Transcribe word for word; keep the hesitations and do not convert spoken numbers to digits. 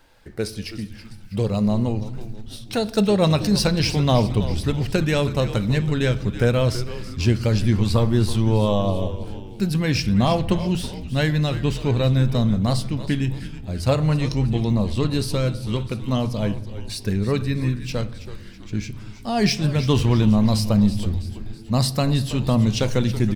Pesničky Dorana, no skrátka Dorana, kým sa nešlo na autobus, lebo vtedy autá tak neboli ako teraz, že každý ho zaviezú a teď sme išli na autobus, na Ivinách do Skohrané, tam nastúpili, aj z harmonikou, bolo nás zo desať, zo pätnásť, aj z tej rodiny však. A išli sme do Zvolena na stanicu. Na stanicu tam čakali, kedy